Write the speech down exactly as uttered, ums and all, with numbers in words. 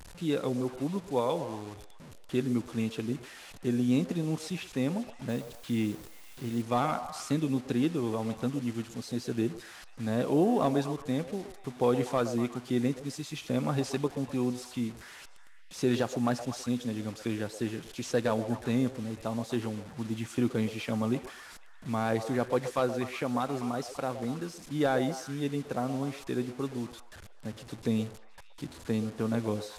que o meu público-alvo, aquele meu cliente ali, ele entre num sistema, né, que ele vá sendo nutrido, aumentando o nível de consciência dele, né, ou ao mesmo tempo tu pode fazer com que ele entre nesse sistema, receba conteúdos que, se ele já for mais consciente, né, digamos que ele já seja, te segue há algum tempo, né, e tal, não seja um o lead frio que a gente chama ali, mas tu já pode fazer chamadas mais para vendas e aí sim ele entrar numa esteira de produtos, né, que tu tem que tu tem no teu negócio.